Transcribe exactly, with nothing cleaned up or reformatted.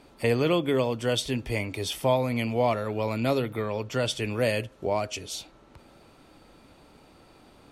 A little girl dressed in pink is falling in water while another girl dressed in red watches.